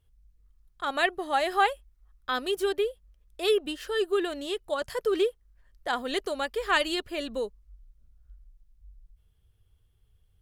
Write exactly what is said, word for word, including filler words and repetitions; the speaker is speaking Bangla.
আমার ভয় হয় আমি যদি এই বিষয়গুলো নিয়ে কথা তুলি তাহলে তোমাকে হারিয়ে ফেলবো।